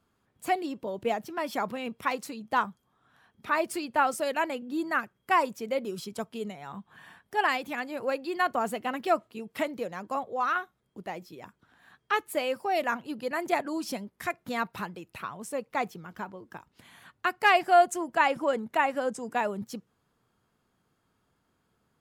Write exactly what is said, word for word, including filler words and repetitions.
千里无壁，即摆小朋友歹喙斗，歹喙斗，所以咱的囡仔改一个流是足紧的哦。过来听就话，囡仔大细敢若叫求肯定人讲哇有代志啊。啊，侪岁人，尤其咱遮女性较惊晒日头，所以钙质嘛较无够。啊，钙好煮钙粉，钙好煮钙粉一